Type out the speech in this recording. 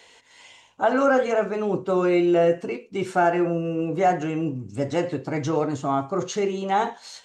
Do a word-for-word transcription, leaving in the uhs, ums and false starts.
Allora gli era venuto il trip di fare un viaggio, un viaggetto di tre giorni, insomma, una crocerina